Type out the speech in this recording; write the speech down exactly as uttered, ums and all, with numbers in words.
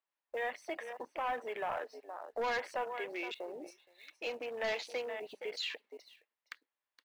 There are six upazilas, or subdivisions, in the Narsingdi district.